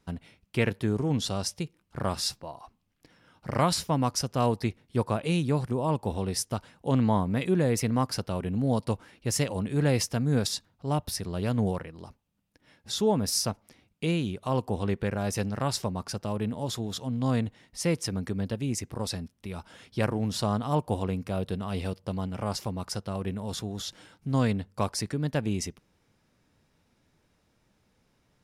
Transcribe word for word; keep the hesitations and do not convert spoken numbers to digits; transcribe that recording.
kertyy runsaasti rasvaa. Rasvamaksatauti, joka ei johdu alkoholista, on maamme yleisin maksataudin muoto ja se on yleistä myös lapsilla ja nuorilla. Suomessa ei-alkoholiperäisen rasvamaksataudin osuus on noin seitsemänkymmentäviisi prosenttia ja runsaan alkoholin käytön aiheuttaman rasvamaksataudin osuus noin kaksikymmentäviisi prosenttia.